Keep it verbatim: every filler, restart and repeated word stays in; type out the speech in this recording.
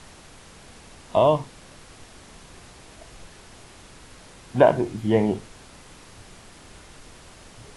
اه لا، ب- يعني